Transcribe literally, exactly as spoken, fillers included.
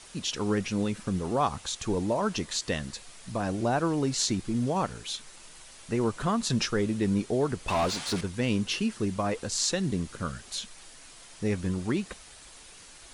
reached originally from the rocks to a large extent by laterally seeping waters. They were concentrated in the ore deposits of the vein chiefly by ascending currents. They have been re